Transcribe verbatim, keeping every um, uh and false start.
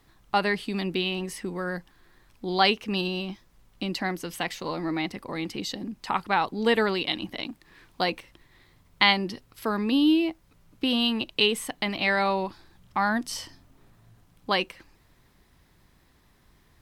other human beings who were like me in terms of sexual and romantic orientation talk about literally anything. Like, and for me, being ace and aro aren't, like,